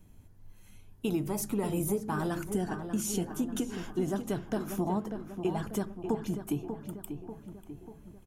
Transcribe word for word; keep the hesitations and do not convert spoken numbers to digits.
Il est vascularisé par l'artère ischiatique, les artères perforantes et l'artère poplitée.